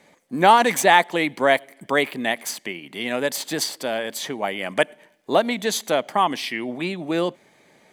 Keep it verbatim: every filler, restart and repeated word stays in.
Not exactly break, breakneck speed. You know, that's just, uh, it's who I am. But let me just uh, promise you, we will